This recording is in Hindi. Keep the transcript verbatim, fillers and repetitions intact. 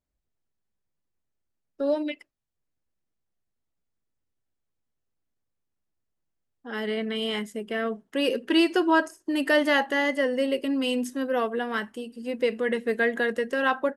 तो वो मैं, अरे नहीं ऐसे क्या, प्री प्री तो बहुत निकल जाता है जल्दी, लेकिन मेंस में प्रॉब्लम आती है क्योंकि पेपर डिफिकल्ट कर देते हैं और आपको